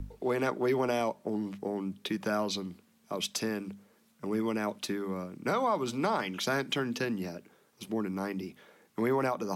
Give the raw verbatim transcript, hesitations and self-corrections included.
When we went out on, on two thousand, I was ten, and we went out to, uh, no, I was nine, because I hadn't turned ten yet. I was born in ninety. And we went out to the